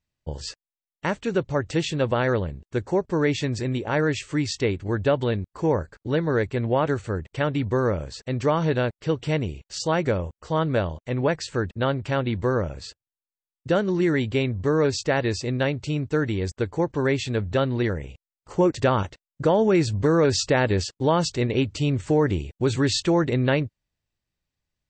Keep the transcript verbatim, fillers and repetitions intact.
After the partition of Ireland, the corporations in the Irish Free State were Dublin, Cork, Limerick and Waterford county boroughs and Drogheda, Kilkenny, Sligo, Clonmel, and Wexford non-county boroughs. Dun Laoghaire gained borough status in nineteen thirty as the Corporation of Dun Laoghaire. Galway's borough status, lost in eighteen forty, was restored in nineteen